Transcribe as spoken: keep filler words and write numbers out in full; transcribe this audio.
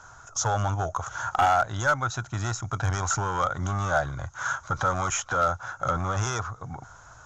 Соломон Волков. А я бы все-таки здесь употребил слово «гениальный», потому что Нуреев